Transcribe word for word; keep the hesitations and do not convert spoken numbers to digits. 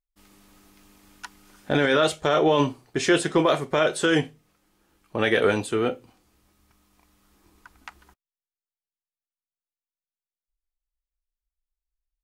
Anyway, that's part one. Be sure to come back for part two when I get into it.